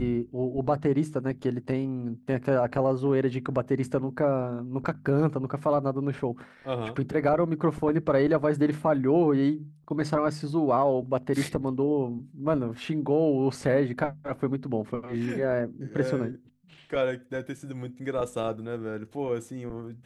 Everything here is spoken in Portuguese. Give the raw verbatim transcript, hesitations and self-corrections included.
o, o baterista, né, que ele tem, tem aquela, aquela zoeira de que o baterista nunca, nunca canta, nunca fala nada no show. Aham. Tipo, entregaram o microfone pra ele, a voz dele falhou, e aí começaram a se zoar, o baterista mandou, mano, xingou o Sérgio, cara, foi muito bom, foi é, impressionante. É, cara, deve ter sido muito engraçado, né, velho? Pô, assim, eu-